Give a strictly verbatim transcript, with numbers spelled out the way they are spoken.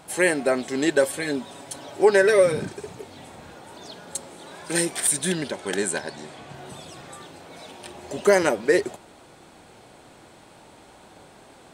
friend than to need a friend. Unaelewa, like sijui nitakueleza aje. Kukaa na